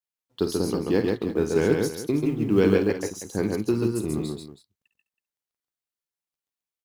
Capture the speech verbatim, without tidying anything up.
dass ein Objekt und er selbst individuelle Existenz besitzen müssen.